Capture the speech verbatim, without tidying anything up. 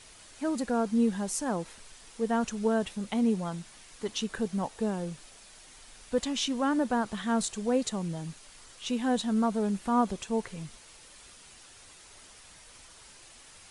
Hildegard knew herself, without a word from anyone, that she could not go. But as she ran about the house to wait on them, she heard her mother and father talking.